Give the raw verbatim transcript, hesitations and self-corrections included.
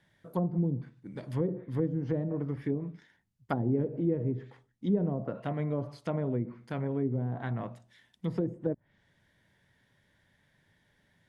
Conto muito. Ve- Vejo o género do filme, pá, e, a- e arrisco. E a nota, também gosto, também ligo, também ligo à, à nota. Não sei se deve.